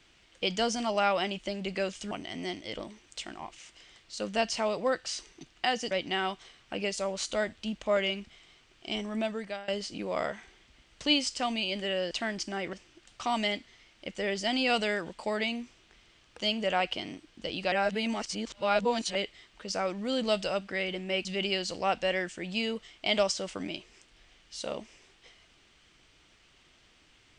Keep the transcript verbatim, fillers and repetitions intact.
it doesn't allow anything to go through, and then it'll turn off. So that's how it works. As it right now, I guess I will start departing. And remember, guys, you are, please tell me in the Turn Tonight comment if there is any other recording thing that I can, that you guys be must see, because I would really love to upgrade and make videos a lot better for you and also for me. So